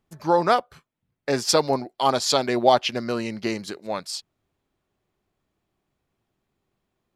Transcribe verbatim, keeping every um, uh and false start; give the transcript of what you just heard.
grown up as someone on a Sunday watching a million games at once.